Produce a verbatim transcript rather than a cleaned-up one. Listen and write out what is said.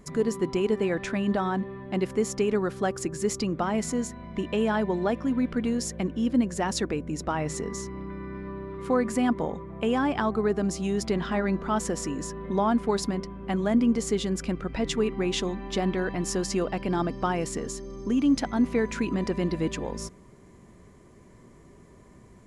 as good as the data they are trained on, and if this data reflects existing biases, the A I will likely reproduce and even exacerbate these biases. For example, A I algorithms used in hiring processes, law enforcement, and lending decisions can perpetuate racial, gender, and socioeconomic biases, leading to unfair treatment of individuals.